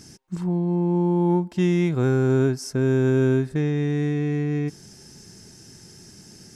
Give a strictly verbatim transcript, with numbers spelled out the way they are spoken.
vous qui recevez